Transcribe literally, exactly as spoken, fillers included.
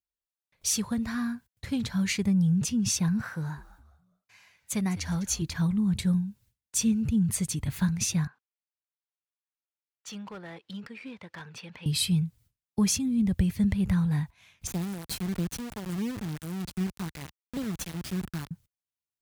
喜欢它退潮时的宁静祥和，在那潮起潮落中坚定自己的方向。经过了一个月的岗前培训，我幸运地被分配到了享有全国经济人民网荣誉称号的丽江支行。